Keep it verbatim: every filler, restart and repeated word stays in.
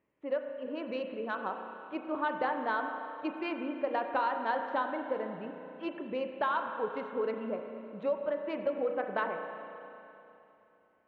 ਸਿਰਫ ਇਹ ਵੇਖ ਰਿਹਾ ਹਾਂ ਕਿ ਤੁਹਾਡਾ ਨਾਮ ਕਿਸੇ ਵੀ ਕਲਾਕਾਰ ਨਾਲ ਸ਼ਾਮਿਲ ਕਰਨ ਦੀ ਇੱਕ ਬੇਤਾਬ ਕੋਸ਼ਿਸ਼ ਹੋ ਰਹੀ ਹੈ ਜੋ ਪ੍ਰਸਿੱਧ ਹੋ ਸਕਦਾ ਹੈ।